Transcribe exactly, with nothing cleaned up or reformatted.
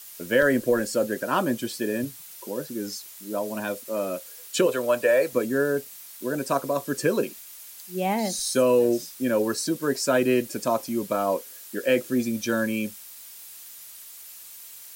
a very important subject that I'm interested in, of course, because we all want to have uh, children one day, but you're we're going to talk about fertility. Yes. So, you know, we're super excited to talk to you about your egg freezing journey.